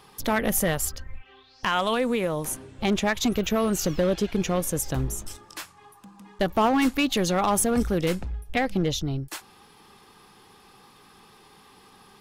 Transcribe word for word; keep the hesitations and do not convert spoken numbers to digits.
start assist, alloy wheels, and traction control and stability control systems. The following features are also included: air conditioning,